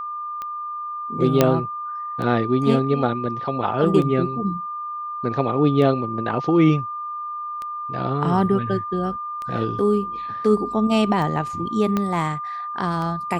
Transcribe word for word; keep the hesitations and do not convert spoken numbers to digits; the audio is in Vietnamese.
Quy Nhơn. À, Quy Nhơn thế, nhưng mà mình không ở Quy Nhơn. Mình không ở Quy Nhơn, mình mình ở Phú Yên. Đó. À, được được được. Ừ. Tôi tôi cũng có nghe bảo là Phú Yên là uh, cách